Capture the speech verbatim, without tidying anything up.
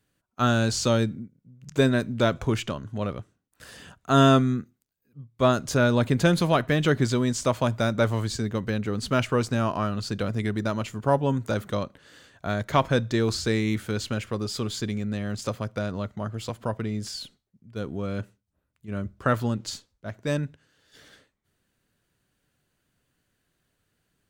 Uh, so then that, that pushed on, whatever. Um, but uh, like in terms of like Banjo-Kazooie and stuff like that, they've obviously got Banjo and Smash Bros. Now. I honestly don't think it'd be that much of a problem. They've got uh, Cuphead D L C for Smash Brothers sort of sitting in there and stuff like that, like Microsoft properties that were, you know, prevalent back then.